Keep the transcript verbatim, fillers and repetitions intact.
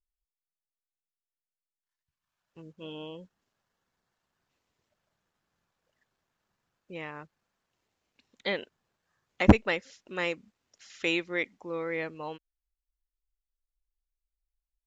Mhm. Yeah. And I think my f- my favorite Gloria moment